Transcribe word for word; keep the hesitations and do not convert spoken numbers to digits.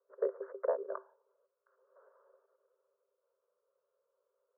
especificarlo.